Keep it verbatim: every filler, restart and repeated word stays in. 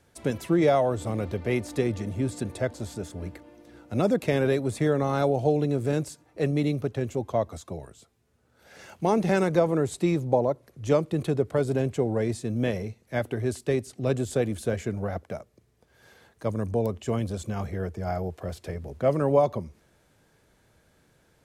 Spent three hours on a debate stage in Houston, Texas this week. Another candidate was here in Iowa holding events and meeting potential caucus goers. Montana Governor Steve Bullock jumped into the presidential race in May after his state's legislative session wrapped up. Governor Bullock joins us now here at the Iowa Press Table. Governor, welcome.